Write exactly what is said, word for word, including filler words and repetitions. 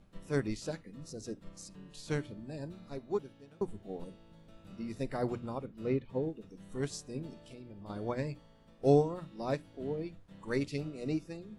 Thirty seconds, as it seemed certain then, I would have been overboard. Do you think I would not have laid hold of the first thing that came in my way? Oar, life buoy, grating, anything?